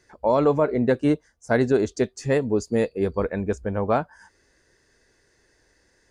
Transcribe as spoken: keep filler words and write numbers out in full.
All over India की सारी जो स्टेट है वो इसमें यहाँ पर एंगेजमेंट होगा।